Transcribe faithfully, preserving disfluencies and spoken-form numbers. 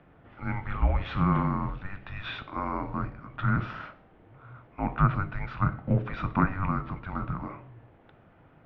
Then below is a latest uh, like dress, not dress, I think it's like office attire, like something like that.